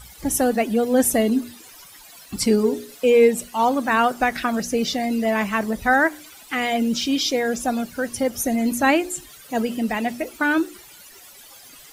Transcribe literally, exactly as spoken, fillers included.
episode that you'll listen to is all about that conversation that I had with her, and she shares some of her tips and insights that we can benefit from.